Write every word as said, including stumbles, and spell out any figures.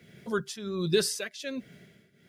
Over to this section.